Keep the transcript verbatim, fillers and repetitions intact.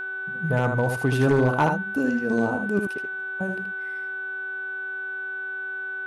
Minha mão ficou gelada, gelada. Eu fiquei, olha.